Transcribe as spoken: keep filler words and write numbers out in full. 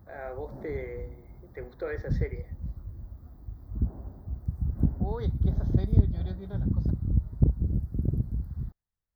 a vos te, te gustó esa serie? Uy, es que esa serie yo creo que era de las cosas